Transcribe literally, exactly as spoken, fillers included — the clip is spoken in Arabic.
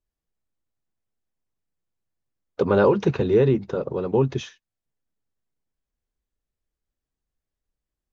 طب ما انا قلت كالياري انت ولا ما قلتش؟